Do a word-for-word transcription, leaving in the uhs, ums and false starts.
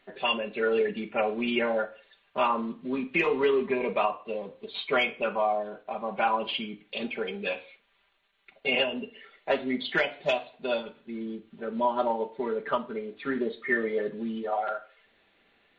comments earlier, Deepa, we are um, we feel really good about the, the strength of our of our balance sheet entering this. And as we stress test the, the the model for the company through this period, we are